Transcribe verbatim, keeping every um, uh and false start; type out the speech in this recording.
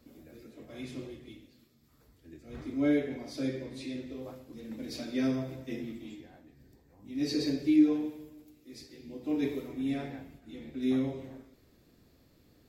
Y nuestro país son MIPYMES. El noventa y nueve coma seis por ciento del empresariado es MIPYME. Y en ese sentido es el motor de economía y empleo